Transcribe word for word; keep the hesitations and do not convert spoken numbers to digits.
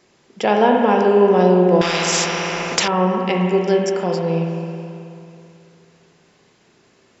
Jalan Malu Malu Boys' Town and Woodlands Causeway.